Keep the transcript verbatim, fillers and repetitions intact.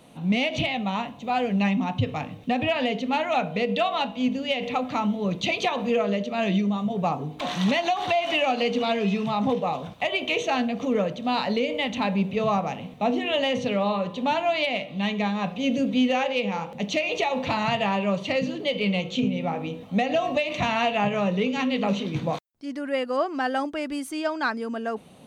မဲထဲမှာကျမတို့နိုင်မှာဖြစ်ပါတယ်။နောက်ပြီးတော့လည်းကျမတို့ကဘယ်တော့မှပြည်သူရဲ့ထောက်ခံမှုကိုချိန်ချောက်ပြီးတော့လည်းကျမတို့ယူမှာမဟုတ်ပါဘူး။မဲလုံးပေးပြီးတော့လည်းကျမတို့ယူမှာမဟုတ်ပါဘူး။အဲ့ဒီကိစ္စနှစ်ခုတော့ကျမအလေးနဲ့ထားပြီးပြောရပါတယ်။ဘာဖြစ်လို့လဲဆိုတော့ကျမတို့ရဲ့နိုင်ငံကပြည်သူပြည်သားတွေဟာအချိန်ချောက်ခံရတာတော့ဆယ်စုနှစ်တွေနဲ့ချီနေပါပြီ။မဲလုံးပေးခံရတာတော့လေးငါးနှစ်လောက်ရှိပြီပေါ့။ပြည်သူတွေကိုမလုံးပေးပြီးစီးရုံးတာမျိုးမလုပ်